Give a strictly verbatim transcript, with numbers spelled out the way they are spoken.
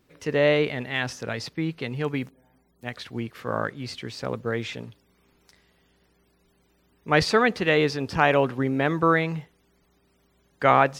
today and asked that I speak, and he'll be next week for our Easter celebration. My sermon today is entitled, Remembering God's